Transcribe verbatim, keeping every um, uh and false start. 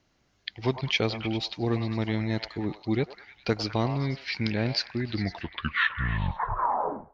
Водночас було створено маріонетковий уряд так званої Фінляндської Демократичної